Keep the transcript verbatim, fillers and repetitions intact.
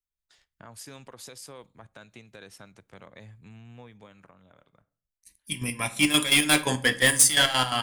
Ha sido un proceso bastante interesante, pero es muy buen ron, la verdad. Y me imagino que hay una competencia